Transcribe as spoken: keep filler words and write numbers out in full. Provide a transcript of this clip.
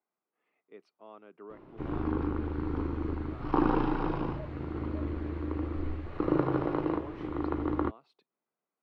It's on a direct line.